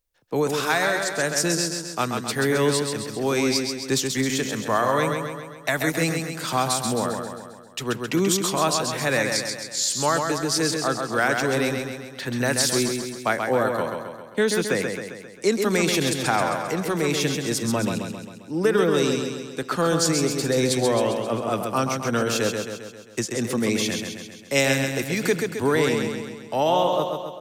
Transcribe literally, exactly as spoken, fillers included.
But with higher expenses on materials, employees, distribution, and borrowing, everything costs more. To reduce costs and headaches, smart businesses are graduating to NetSuite by Oracle. Here's the thing. Information is power. Information is money. Literally, the currency of today's world of, of entrepreneurship is information. And if you could bring all